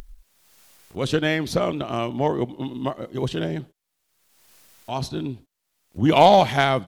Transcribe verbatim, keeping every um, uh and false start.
What's your name, son? Uh, More, what's your name? Austin. We all have